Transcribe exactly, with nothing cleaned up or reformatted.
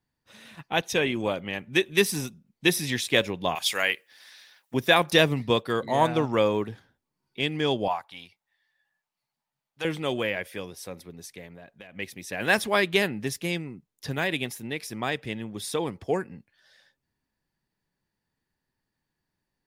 I tell you what, man, th- this is this is your scheduled loss, right? Without Devin Booker yeah. on the road in Milwaukee, there's no way I feel the Suns win this game. That that makes me sad. And that's why, again, this game tonight against the Knicks, in my opinion, was so important.